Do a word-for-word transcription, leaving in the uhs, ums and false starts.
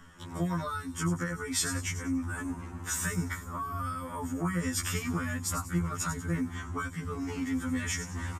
online, do a bit of research and, and think uh, of words, keywords that people are typing in where people need information.